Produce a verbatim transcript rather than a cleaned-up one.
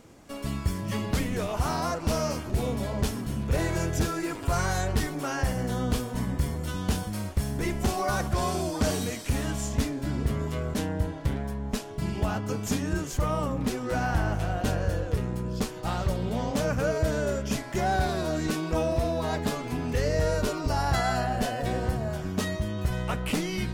You'll be a hard luck woman, baby, till you find your man. Before I go, let me kiss you, wipe the tears from your eyes. I don't wanna hurt you, girl, you know I could never lie. I keep